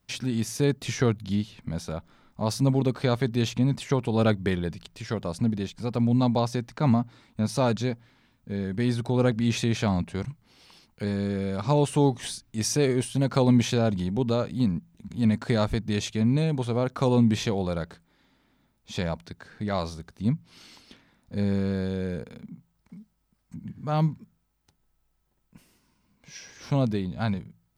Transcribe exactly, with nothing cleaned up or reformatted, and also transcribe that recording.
işli ise tişört giy mesela. Aslında burada kıyafet değişkenini tişört olarak belirledik. Tişört aslında bir değişken. Zaten bundan bahsettik ama yani sadece e, basic olarak bir işleyişi anlatıyorum. E, hava soğuk ise üstüne kalın bir şeyler giy. Bu da yine, yine kıyafet değişkenini bu sefer kalın bir şey olarak şey yaptık, yazdık diyeyim. E, ben şuna değin, hani